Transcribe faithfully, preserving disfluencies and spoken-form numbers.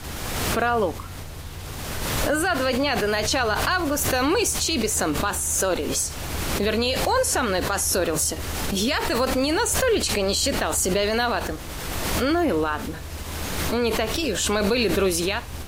Пролог. За два дня до начала августа мы с Чибисом поссорились. Вернее, он со мной поссорился. Я-то вот ни на столечко не считал себя виноватым. Ну и ладно. Не такие уж мы были друзья.